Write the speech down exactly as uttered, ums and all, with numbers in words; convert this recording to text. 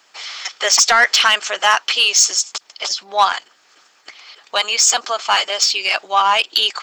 The start time for that piece is, is one. When you simplify this, you get y equals